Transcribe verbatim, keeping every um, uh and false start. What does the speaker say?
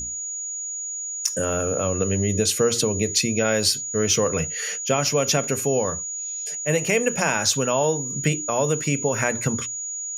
Uh, oh, let me read this first, so we'll get to you guys very shortly. Joshua chapter four. And it came to pass when all, all the people had completed